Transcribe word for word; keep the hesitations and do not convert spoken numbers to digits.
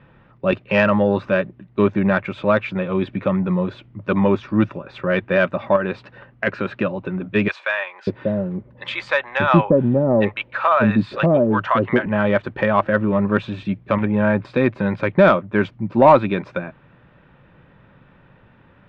like animals that go through natural selection, they always become the most the most ruthless, right? They have the hardest exoskeleton, the biggest fangs. fangs. And she said no. She said no. And because, and because like what we're talking like, about now, you have to pay off everyone versus you come to the United States, and it's like, no, there's laws against that.